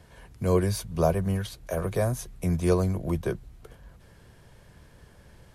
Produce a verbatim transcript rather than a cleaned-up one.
Notice Vladimir's arrogance in dealing with the